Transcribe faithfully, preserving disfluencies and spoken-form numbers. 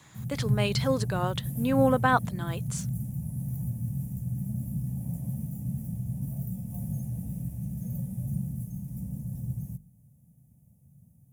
Little maid Hildegard knew all about the knights.